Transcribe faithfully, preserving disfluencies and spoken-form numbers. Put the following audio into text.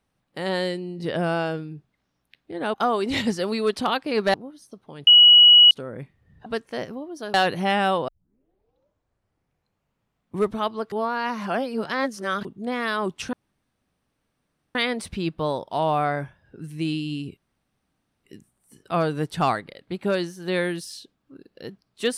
And, um, you know, oh, yes, and we were talking about, what was the point story? But the, what was it about how Republic, why you answer now, now tra- trans people are the, are the target, because there's just